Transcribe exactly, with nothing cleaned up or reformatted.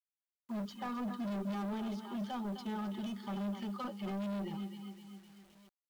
Gutxiago iturri dagoen hizkuntza gutxiagoturik jarraitzeko helbide da.